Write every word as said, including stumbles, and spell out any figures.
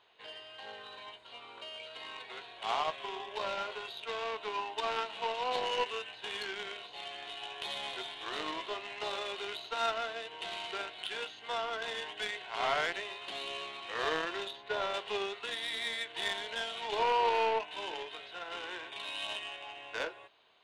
Papa, where the struggle won't hold the tears to prove another side that just might be hiding. Ernest, I believe you knew all the time that